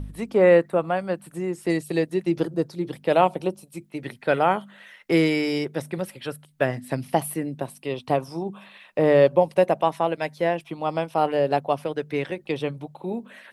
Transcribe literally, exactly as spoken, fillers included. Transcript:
Tu dis que toi-même, tu dis c'est c'est le dieu des bri- de tous les bricoleurs. Fait que là, tu dis que tu es bricoleur. Et parce que moi, c'est quelque chose qui, ben, ça me fascine parce que je t'avoue, euh, bon, peut-être à part faire le maquillage, puis moi-même faire le- la coiffure de perruque que j'aime beaucoup.